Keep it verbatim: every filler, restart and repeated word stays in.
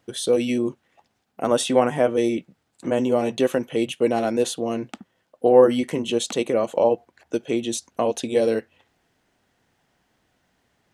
So you, unless you want to have a menu on a different page but not on this one, or you can just take it off all the pages altogether.